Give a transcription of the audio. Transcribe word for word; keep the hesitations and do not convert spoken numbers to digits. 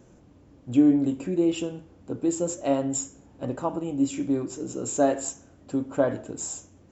During liquidation, the business ends and the company distributes its assets to creditors.